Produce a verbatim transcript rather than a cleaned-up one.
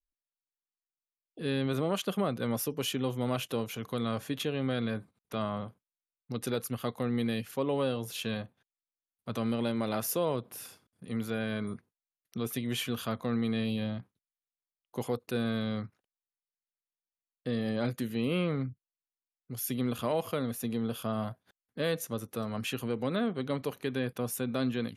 וזה ממש נחמד, הם עשו פה שילוב ממש טוב של כל הפיצ'רים האלה, אתה מוצא לעצמך כל מיני followers שאתה אומר להם מה לעשות, אם זה להשיג בשבילך כל מיני uh, כוחות uh, uh, על טבעיים, משיגים לך אוכל, משיגים לך עץ, ואז אתה ממשיך ובונה, וגם תוך כדי אתה עושה דנג'נים.